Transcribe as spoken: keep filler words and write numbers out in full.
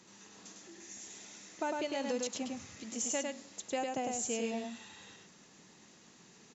папины дочки пятьдесят пятая серия.